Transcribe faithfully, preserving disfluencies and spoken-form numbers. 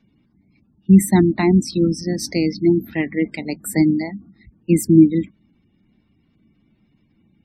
He sometimes used the stage name Frederick Alexander. His middle